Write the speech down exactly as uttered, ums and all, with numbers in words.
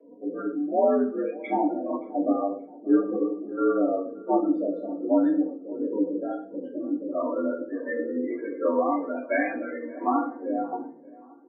There's more comment about your your uh, concepts on warning before they go to that. Oh, you could go along with that band, I mean, come on. Yeah.